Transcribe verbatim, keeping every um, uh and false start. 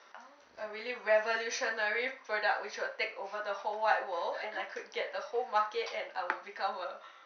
a really revolutionary product which will take over the whole wide world and I could get the whole market and I will become a